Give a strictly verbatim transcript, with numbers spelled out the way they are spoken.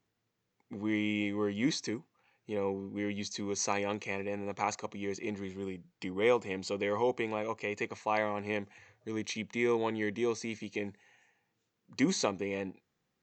we were used to. You know, we were used to a Cy Young candidate, and in the past couple of years, injuries really derailed him. So they were hoping, like, okay, take a flyer on him, really cheap deal, one year deal, see if he can do something. And